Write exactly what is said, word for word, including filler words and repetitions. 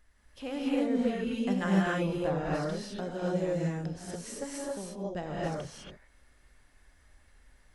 Can there be an ideal barrister other than a successful barrister?